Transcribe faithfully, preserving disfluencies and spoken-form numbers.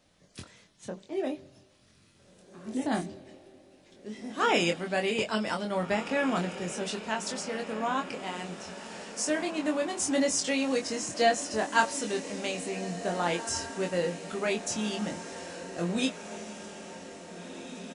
So anyway. Awesome. Hi, everybody. I'm Eleanor Becker. I'm one of the associate pastors here at The Rock and serving in the women's ministry, which is just an absolute amazing delight with a great team. And a week